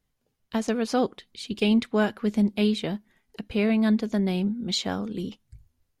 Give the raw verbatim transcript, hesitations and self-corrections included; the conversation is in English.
As a result, she gained work within Asia, appearing under the name Michelle Lee.